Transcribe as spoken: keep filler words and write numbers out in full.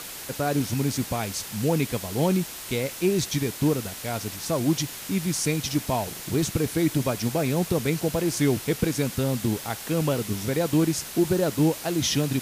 Secretários municipais Mônica Valoni, que é ex-diretora da Casa de Saúde, e Vicente de Paulo. O ex-prefeito Vadinho Baião também compareceu, representando a Câmara dos Vereadores, o vereador Alexandre